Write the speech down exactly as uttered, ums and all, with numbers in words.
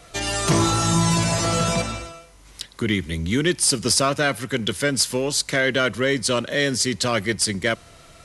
Good evening. Units of the South African Defence Force carried out raids on A N C targets in Gap.